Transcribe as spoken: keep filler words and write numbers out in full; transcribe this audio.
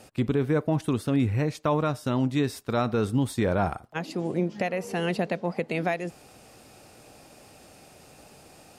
que prevê a construção e restauração de estradas no Ceará. Acho interessante, até porque tem várias